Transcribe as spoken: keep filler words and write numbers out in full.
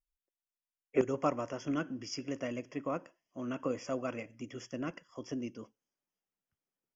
Europar Batasunak bizikleta elektrikoak honako ezaugarriak dituztenak jotzen ditu.